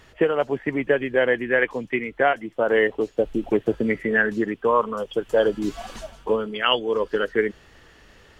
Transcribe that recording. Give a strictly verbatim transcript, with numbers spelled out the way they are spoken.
C'era la possibilità di dare, di dare continuità, di fare questa, questa semifinale di ritorno e cercare di, come mi auguro, che la Fiorentina